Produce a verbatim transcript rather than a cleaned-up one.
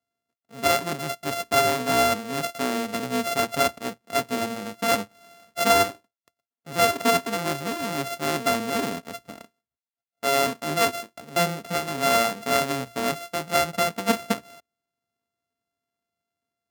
That would just describe the mystery that he kept up with at the end of the film. But the company was really a mystery by many at this time. Um, and that didn't tell me why. Did he invest in the company?